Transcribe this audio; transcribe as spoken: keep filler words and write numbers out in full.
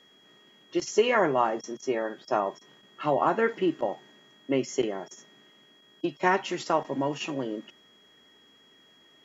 to see our lives and see ourselves how other people may see us. Detach yourself emotionally and